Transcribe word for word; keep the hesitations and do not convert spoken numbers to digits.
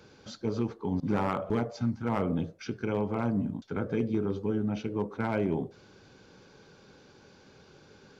wskazówką dla władz centralnych przy kreowaniu strategii rozwoju naszego kraju.